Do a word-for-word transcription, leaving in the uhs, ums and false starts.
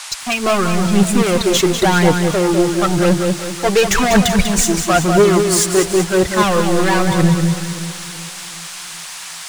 Tomorrow he feared he should die of cold or hunger, or be torn to pieces by the wolves that he heard howling around him.